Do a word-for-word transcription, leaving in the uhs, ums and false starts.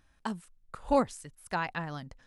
Of course it's Sky Island.